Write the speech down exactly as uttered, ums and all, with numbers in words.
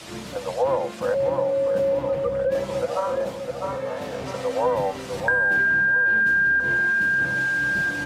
in the world for it, world for it, world for it. It's in the world, the world.